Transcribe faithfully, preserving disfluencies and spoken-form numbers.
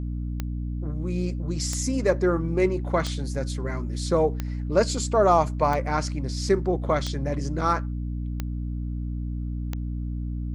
we we see that there are many questions that surround this. So let's just start off by asking a simple question that is not